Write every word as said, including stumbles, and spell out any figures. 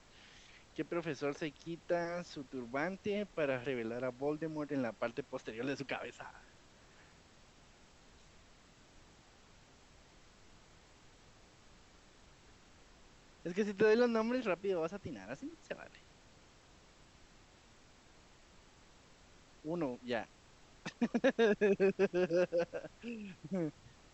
¿Qué profesor se quita su turbante para revelar a Voldemort en la parte posterior de su cabeza? Es que si te doy los nombres rápido vas a atinar, así se vale. Uno, ya.